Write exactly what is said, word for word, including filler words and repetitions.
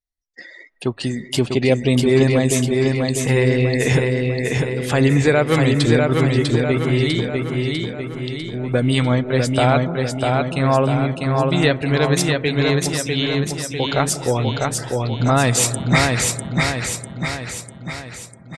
Que eu, que, que eu queria aprender, que eu mas, aprender, mas é, é, é, falhei miseravelmente. miseravelmente eu peguei, peguei, peguei o da minha mãe emprestado, emprestado quem aula quem aula e é a primeira vez que eu peguei, a vez que eu consegui focar as cordas, mas, mas, mas, mas, mas